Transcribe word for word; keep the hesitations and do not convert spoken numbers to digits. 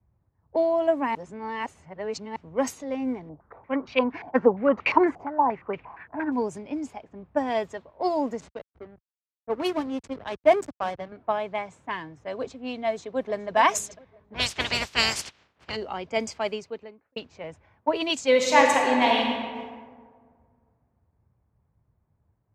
All around us, there is rustling and crunching as the wood comes to life with animals and insects and birds of all descriptions. But we want you to identify them by their sound. So which of you knows your woodland the best? Who's going to be the first to identify these woodland creatures? What you need to do is shout out your name